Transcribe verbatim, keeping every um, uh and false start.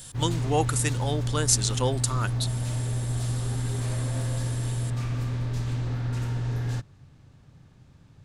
Mung walketh in all places at all times.